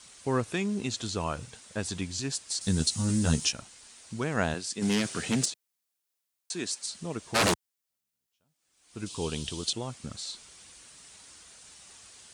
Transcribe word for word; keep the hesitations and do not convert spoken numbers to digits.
For a thing is desired as it exists in its own nature, whereas in the apprehensive it exists not according to its nature, but according to its likeness.